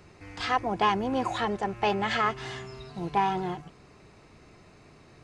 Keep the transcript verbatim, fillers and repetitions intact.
ถ้าหมูแดงไม่มีความจำเป็นนะคะหมูแดงอะ